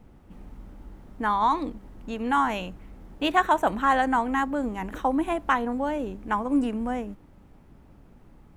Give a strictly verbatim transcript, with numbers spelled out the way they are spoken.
น้องยิ้มหน่อยนี่ถ้าเขาสัมภาษณ์แล้วน้องหน้าบึ้งงั้นเขาไม่ให้ไปนะเว้ยน้องต้องยิ้มเว้ย